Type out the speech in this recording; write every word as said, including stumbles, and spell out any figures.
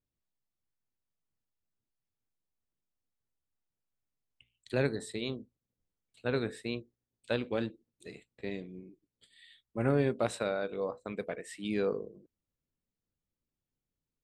Claro que sí, claro que sí, tal cual. Este, bueno, a mí me pasa algo bastante parecido.